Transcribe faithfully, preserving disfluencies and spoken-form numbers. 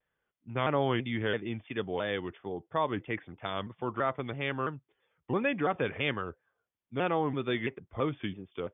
not only do you have N C double A, which will probably take some time before dropping the hammer, but when they drop that hammer, not only will they get the postseason stuff,